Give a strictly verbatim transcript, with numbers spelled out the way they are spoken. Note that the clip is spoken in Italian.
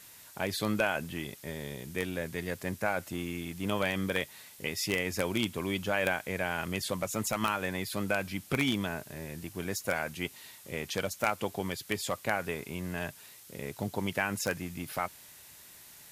ai sondaggi eh, del, degli attentati di novembre eh, si è esaurito. Lui già era, era messo abbastanza male nei sondaggi prima eh, di quelle stragi, eh, c'era stato, come spesso accade, in eh, concomitanza di, di fatti